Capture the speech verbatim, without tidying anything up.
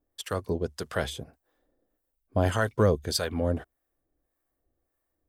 struggle with depression. My heart broke as I mourned her.